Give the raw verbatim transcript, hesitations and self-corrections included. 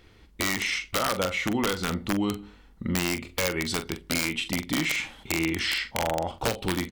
és ráadásul ezen túl még elvégzett egy pé há dét is, és a katolikus